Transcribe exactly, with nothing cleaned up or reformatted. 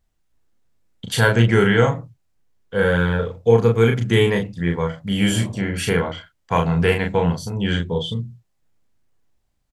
İçeride görüyor. Ee, orada böyle bir değnek gibi var. Bir yüzük gibi bir şey var. Pardon, değnek olmasın, yüzük olsun.